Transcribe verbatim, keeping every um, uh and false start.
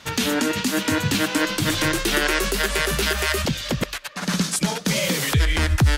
Smoke weed every day.